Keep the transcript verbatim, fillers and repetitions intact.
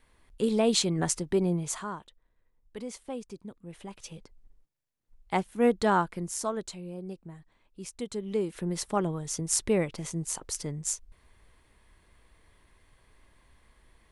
Elation must have been in his heart, but his face did not reflect it. As for a dark and solitary enigma, he stood aloof from his followers in spirit as in substance.